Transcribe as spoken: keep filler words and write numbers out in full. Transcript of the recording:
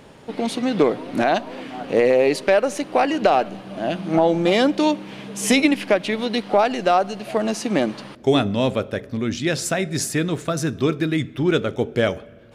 O consumidor, né? É, espera-se qualidade, né? Um aumento significativo de qualidade de fornecimento. Com a nova tecnologia, sai de cena o fazedor de leitura da Copel.